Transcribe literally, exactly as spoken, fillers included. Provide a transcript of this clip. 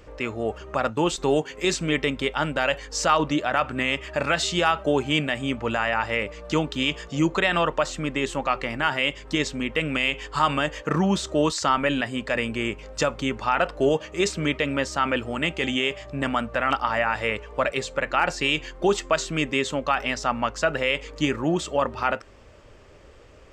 सकते हो। पर दोस्तों, इस मीटिंग के अंदर सऊदी अरब ने रशिया को ही नहीं बुलाया है, क्योंकि यूक्रेन और पश्चिमी देशों का कहना है कि इस मीटिंग में हम रूस को शामिल नहीं करेंगे, जबकि भारत को इस मीटिंग में शामिल होने के लिए निमंत्रण आया है। और इस प्रकार से कुछ पश्चिमी देशों का ऐसा मकसद है कि रूस और भारत